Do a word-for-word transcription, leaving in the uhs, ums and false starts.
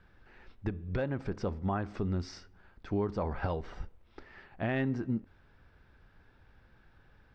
the benefits of mindfulness towards our health. And